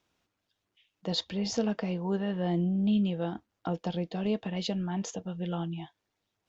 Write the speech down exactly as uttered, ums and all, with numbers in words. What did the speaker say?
Després de la caiguda de Nínive, el territori apareix en mans de Babilònia.